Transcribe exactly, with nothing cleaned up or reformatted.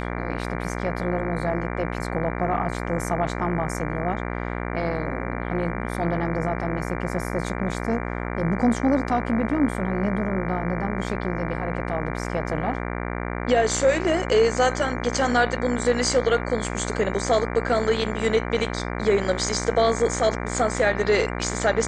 İşte psikiyatrların özellikle psikologlara açtığı savaştan bahsediyorlar. Ee, hani son dönemde zaten meslek yasası da çıkmıştı. Ee, bu konuşmaları takip ediyor musun? Hani ne durumda, neden bu şekilde bir hareket aldı psikiyatrlar? Ya şöyle e, zaten geçenlerde bunun üzerine şey olarak konuşmuştuk, hani bu Sağlık Bakanlığı yeni bir yönetmelik yayınlamıştı. İşte bazı sağlık lisansiyerleri işte serbest